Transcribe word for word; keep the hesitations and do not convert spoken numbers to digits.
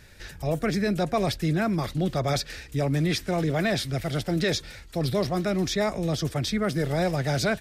El president de Palestina, Mahmoud Abbas, i el ministre libanès d'Afers Estrangers, tots dos van denunciar les ofensives d'Israel a Gaza